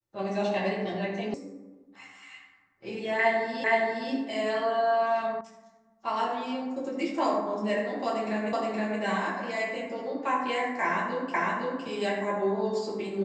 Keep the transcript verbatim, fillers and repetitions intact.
Pelo menos eu acho que é americana, né? Que tem duas. E aí, aí ela fala de um futuro distópico, onde as mulheres não podem engravidar, podem engravidar, e aí tem todo um patriarcado cado, que acabou subindo